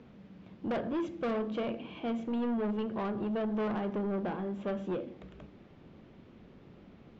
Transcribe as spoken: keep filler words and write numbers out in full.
But this project has me moving on even though I don't know the answers yet.